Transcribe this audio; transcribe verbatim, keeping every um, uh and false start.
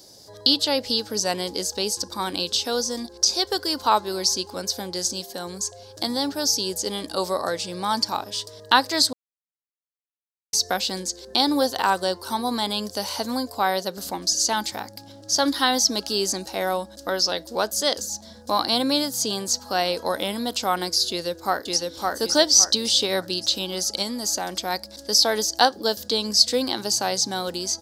Each I P presented is based upon a chosen, typically popular sequence from Disney films, and then proceeds in an overarching montage. Actors with expressions and with ad-lib complementing the heavenly choir that performs the soundtrack. Sometimes Mickey is in peril, or is like, what's this? While animated scenes play or animatronics do their part. Do their part. The clips do share beat changes in the soundtrack that start as uplifting, string-emphasized melodies